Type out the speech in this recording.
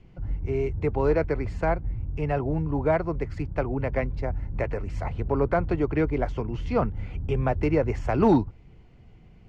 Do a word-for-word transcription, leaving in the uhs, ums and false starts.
eh, de poder aterrizar en algún lugar donde exista alguna cancha de aterrizaje. Por lo tanto, yo creo que la solución en materia de salud